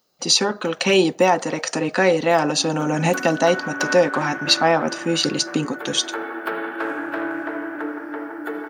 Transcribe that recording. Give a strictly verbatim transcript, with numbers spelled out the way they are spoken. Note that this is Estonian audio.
The Circle K peadirektori Kai Realo sõnul on hetkel täitmata töökohad, mis vajavad füüsilist pingutust.